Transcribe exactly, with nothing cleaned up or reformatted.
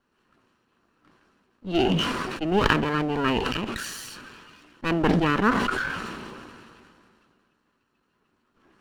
Y ini adalah nilai X dan berjarak